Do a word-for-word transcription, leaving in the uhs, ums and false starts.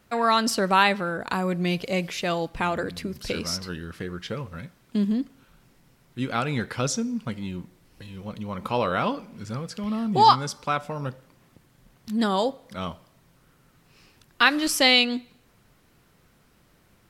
If I were on Survivor, I would make eggshell powder mm, toothpaste. Survivor, your favorite show, right? Mm-hmm. Are you outing your cousin? Like you, you want you want to call her out? Is that what's going on? Well, using this platform to... No. Oh. I'm just saying,